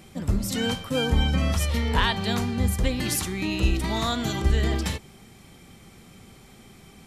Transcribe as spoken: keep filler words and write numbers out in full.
The rooster crows, I don't miss Bay Street one little bit.